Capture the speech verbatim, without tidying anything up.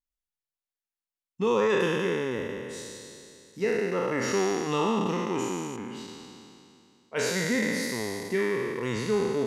Но это я туда пришел на утро, освидетельствовал, произвел